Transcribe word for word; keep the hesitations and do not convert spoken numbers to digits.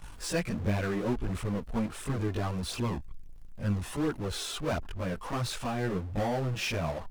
second battery opened from a point further down the slope, and the fort was swept by a crossfire of ball and shell.